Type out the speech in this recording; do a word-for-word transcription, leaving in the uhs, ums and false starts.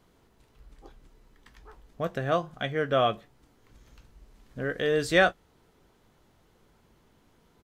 What the hell? I hear a dog. There is, yep.